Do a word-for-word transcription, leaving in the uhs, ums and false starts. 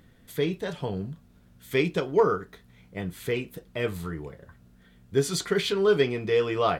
Faith at home, faith at work, and faith everywhere. This is Christian living in daily life.